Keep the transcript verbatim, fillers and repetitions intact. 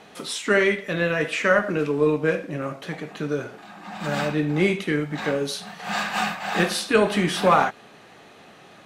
straight, and then I sharpened it a little bit, you know, took it to the, uh, I didn't need to because it's still too slack.